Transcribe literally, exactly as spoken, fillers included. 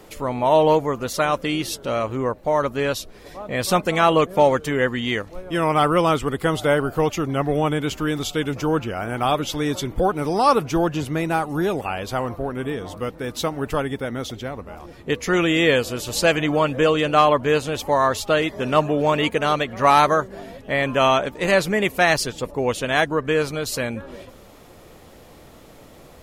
from all over the Southeast uh, who are part of this, and it's something I look forward to every year. You know, and I realize when it comes to agriculture, number one industry in the state of Georgia, and obviously it's important. And a lot of Georgians may not realize how important it is, but it's something we're trying to get that message out about. It truly is. It's a seventy-one billion dollars business for our state, the number one economic driver, and uh, it has many facets, of course, in agribusiness and